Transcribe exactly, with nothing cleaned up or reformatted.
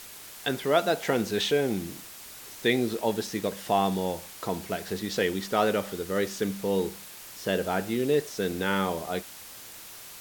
And throughout that transition, things obviously got far more complex. As you say, we started off with a very simple set of ad units, and now I,